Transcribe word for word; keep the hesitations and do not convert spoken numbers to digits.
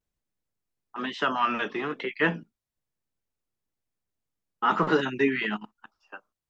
हमेशा मान लेती हूँ, ठीक है। आंखों से अंधी भी हूँ, अच्छा।